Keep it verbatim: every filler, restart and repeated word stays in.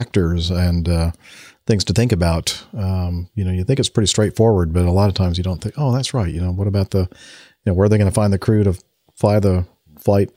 factors and uh, things to think about. Um, you know, you think it's pretty straightforward, but a lot of times you don't think, oh, that's right. You know, what about the, you know, where are they going to find the crew to fly the flight